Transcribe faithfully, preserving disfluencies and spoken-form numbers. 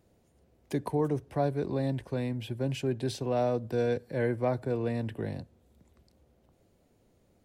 The Court of Private Land Claims eventually disallowed the Arivaca land grant.